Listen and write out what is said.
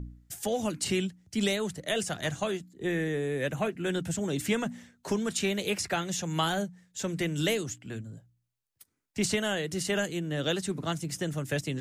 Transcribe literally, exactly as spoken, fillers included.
forhold til de laveste. Altså, at højt, øh, at højt lønnede personer i et firma kun må tjene x gange så meget som den lavest lønnede. Det, sender, det sætter en relativ begrænsning i stedet for en fast